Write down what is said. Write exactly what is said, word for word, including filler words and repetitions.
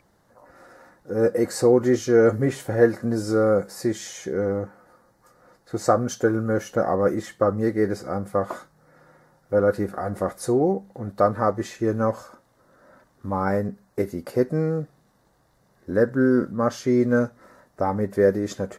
äh, exotische Mischverhältnisse sich äh, zusammenstellen möchte, aber ich bei mir geht es einfach relativ einfach zu. Und dann habe ich hier noch mein Etiketten Labelmaschine. Damit werde ich natürlich